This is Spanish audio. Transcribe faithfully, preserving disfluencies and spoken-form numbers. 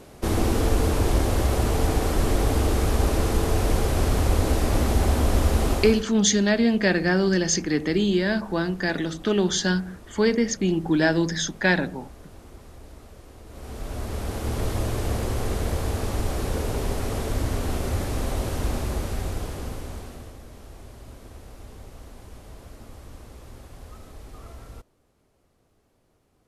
El funcionario encargado de la Secretaría, Juan Carlos Tolosa, fue desvinculado de su cargo.